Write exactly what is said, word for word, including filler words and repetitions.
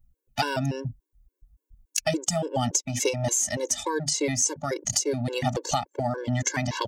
Um, I don't want to be famous, and it's hard to separate the two when you have a platform and you're trying to help